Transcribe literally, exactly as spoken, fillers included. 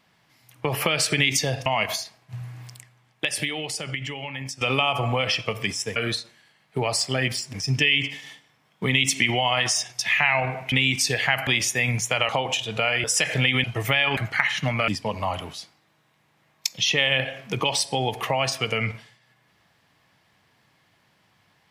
Well, first we need to lives. Lest we also be drawn into the love and worship of these things, those who are slaves to things. Indeed, we need to be wise to how we need to have these things that are culture today. Secondly, we need to prevail compassion on these modern idols. Share the gospel of Christ with them.